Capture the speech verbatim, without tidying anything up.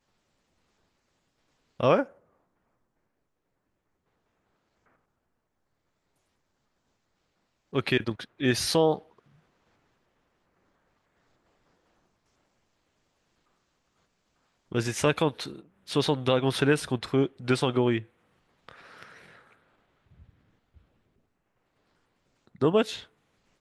Ah ouais? Ok, donc, et sans... Vas-y, cinquante, soixante dragons célestes contre deux cents gorilles. No match?